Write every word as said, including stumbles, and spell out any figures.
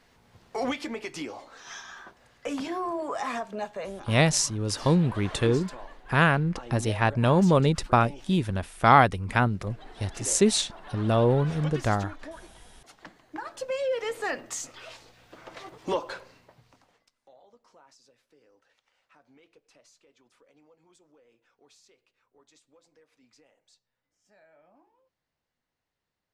We can make a deal. You have nothing. Yes, he was hungry too. And as he had no money to buy even a farthing candle, he had to sit alone in the dark. Not to me, it isn't. Look. All the classes I failed have makeup tests scheduled for anyone who was away or sick or just wasn't there for the exams. So?